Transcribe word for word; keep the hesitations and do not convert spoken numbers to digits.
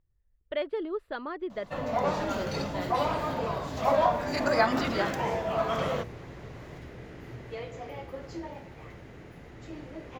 ప్రజలు సమాధి దర్శనం కోసం వెళ్తుంటారు.